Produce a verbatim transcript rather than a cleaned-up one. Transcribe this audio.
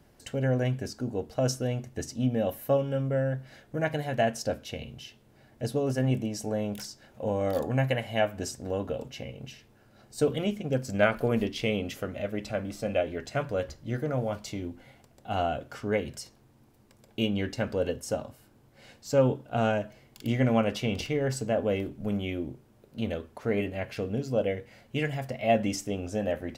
Twitter link, this Google Plus link, this email phone number. We're not going to have that stuff change, as well as any of these links, or we're not going to have this logo change. So anything that's not going to change from every time you send out your template, you're going to want to uh, create in your template itself. So uh, you're going to want to change here, so that way when you you know create an actual newsletter, you don't have to add these things in every